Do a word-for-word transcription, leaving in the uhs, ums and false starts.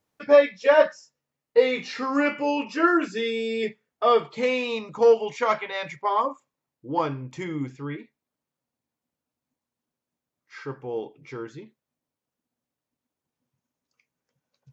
Winnipeg Jets, a triple jersey of Kane, Kovalchuk, and Antropov. One, two, three. Triple jersey.